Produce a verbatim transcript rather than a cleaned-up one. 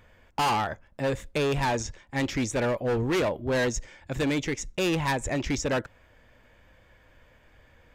R, if A has entries that are all real, whereas if the matrix A has entries that are